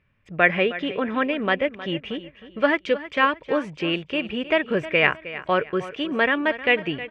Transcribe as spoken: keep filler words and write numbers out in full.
बढ़ई की उन्होंने मदद की थी, वह चुपचाप उस जेल के भीतर घुस गया और उसकी मरम्मत कर दी।